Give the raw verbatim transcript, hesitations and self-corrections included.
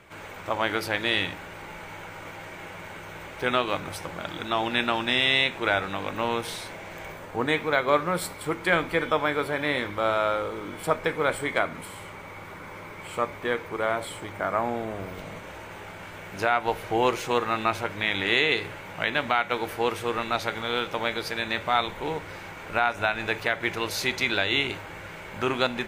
तपाईको चाहिँ नि त्यो नगर्नुहोस्, तपाईहरुले नहुने नहुने कुराहरु नगर्नुहोस्, हुने कुरा गर्नुहोस्। छुट्याउ के रे तपाईको चाहिँ नि सत्य कुरा स्वीकार्नुहोस्, सत्य कुरा स्वीकारौं। जहाँ अब फोहोर सोर्न नसक्नेले हैन, बाटोको फोहोर सोर्न नसक्नेले तपाईको चाहिँ नेपालको राजधानी द क्यापिटल सिटीलाई दुर्गन्धित